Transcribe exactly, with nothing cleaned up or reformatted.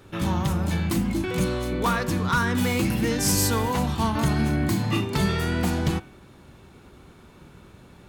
hard? Why do I make this so hard?